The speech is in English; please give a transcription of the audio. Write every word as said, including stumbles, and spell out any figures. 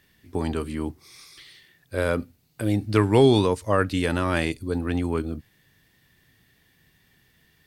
point of view. Um, I mean, the role of R D and I when renewable